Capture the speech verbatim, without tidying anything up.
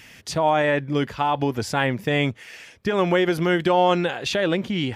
tired. Luke Harbaugh, the same thing. Dylan Weaver's moved on. Shea Linke